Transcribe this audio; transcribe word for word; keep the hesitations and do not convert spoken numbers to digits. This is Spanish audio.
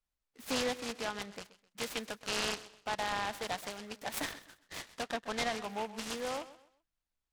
Sí, definitivamente. Yo siento que para hacer aseo en mi casa toca poner algo movido